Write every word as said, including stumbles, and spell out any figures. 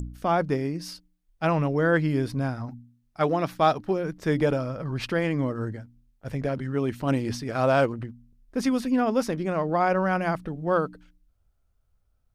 five days. I don't know where he is now. I want to fi- put, to get a, a restraining order again. I think that'd be really funny to see how that would be. Because he was, you know, listen, if you're going to ride around after work